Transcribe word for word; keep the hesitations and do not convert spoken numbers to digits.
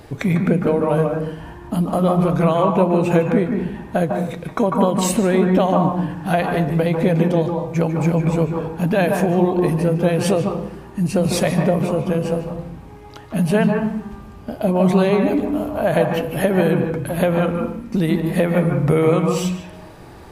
keep it all right. And, and on the ground I was happy. I got not straight down. I'd make a little jump, jump, jump, and I fall in the desert, in the center of the desert. And then I was laying, I had heavy, heavily, heavy birds